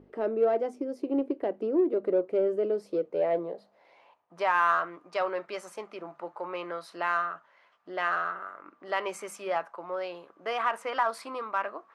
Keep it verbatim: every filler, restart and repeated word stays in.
cambio haya sido significativo, yo creo que desde los siete años ya, ya uno empieza a sentir un poco menos la, la, la necesidad como de, de dejarse de lado. Sin embargo,